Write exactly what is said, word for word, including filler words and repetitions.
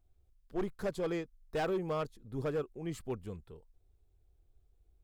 পরীক্ষা চলে তেরোই মার্চ দুহাজার উনিশ পর্যন্ত।